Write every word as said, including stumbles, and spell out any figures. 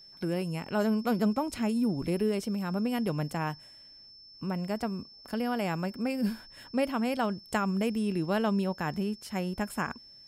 หรืออะไรอย่างเงี้ยเรายังต้องยังต้องใช้อยู่เรื่อยๆใช่ไหมคะเพราะไม่งั้นเดี๋ยวมันจะมันก็จะเขาเรียกว่าอะไรอ่ะไม่ไม่ไม่ทำให้เราจำได้ดีหรือว่าเรามีโอกาสที่ใช้ทักษะ